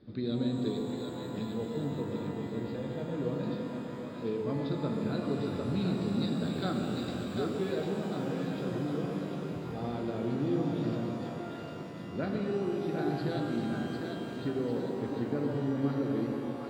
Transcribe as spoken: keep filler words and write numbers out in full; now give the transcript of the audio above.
Rápidamente, en el conjunto de la provincia de Canelones, eh, vamos a terminar con setenta mil quinientas cámaras. Yo quiero dar un saludo a la videovigilancia. La videovigilancia, y quiero explicar un poco más lo que